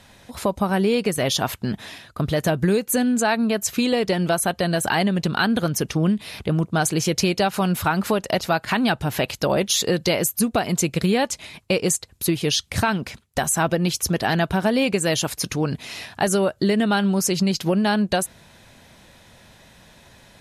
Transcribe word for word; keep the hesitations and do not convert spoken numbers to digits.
vor Parallelgesellschaften. Kompletter Blödsinn, sagen jetzt viele, denn was hat denn das eine mit dem anderen zu tun? Der mutmaßliche Täter von Frankfurt etwa kann ja perfekt Deutsch, der ist super integriert, er ist psychisch krank. Das habe nichts mit einer Parallelgesellschaft zu tun. Also Linnemann muss sich nicht wundern, dass